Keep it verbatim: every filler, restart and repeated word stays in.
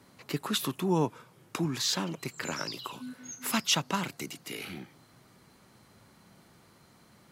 che questo tuo pulsante cranico faccia parte di te.